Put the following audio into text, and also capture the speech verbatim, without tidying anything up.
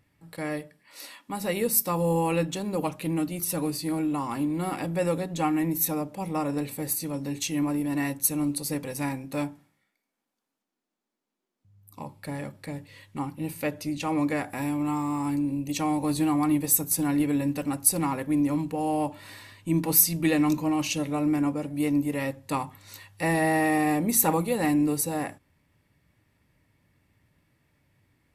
Ok, ma sai, io stavo leggendo qualche notizia così online e vedo che già hanno iniziato a parlare del Festival del Cinema di Venezia, non so se sei presente. Ok, ok. No, in effetti diciamo che è una, diciamo così, una manifestazione a livello internazionale, quindi è un po' impossibile non conoscerla almeno per via in diretta. E mi stavo chiedendo se